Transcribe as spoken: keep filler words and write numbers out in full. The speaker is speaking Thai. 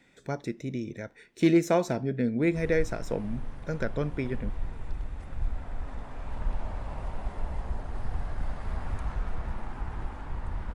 สุขภาพจิตที่ดีครับ Key Result สามจุดหนึ่ง วิ่งให้ได้สะสมตั้งแต่ต้นปีจนถึง